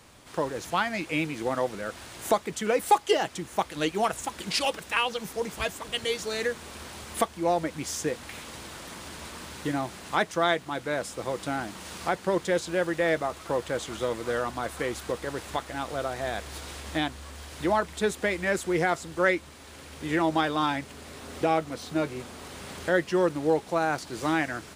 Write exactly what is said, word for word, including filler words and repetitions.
protest. Finally, Amy's went over there. Fucking too late. Fuck yeah, too fucking late. You want to fucking show up a thousand forty-five fucking days later? Fuck you all, make me sick. You know, I tried my best the whole time. I protested every day about the protesters over there on my Facebook, every fucking outlet I had. And you want to participate in this? We have some great, you know my line, Dogma Snuggie. Eric Jordan, the world-class designer.